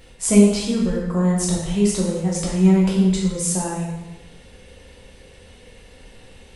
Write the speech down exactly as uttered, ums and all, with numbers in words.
Saint Hubert glanced up hastily as Diana came to his side.